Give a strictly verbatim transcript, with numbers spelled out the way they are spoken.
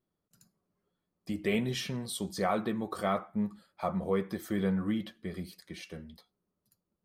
Die dänischen Sozialdemokraten haben heute für den Read-Bericht gestimmt.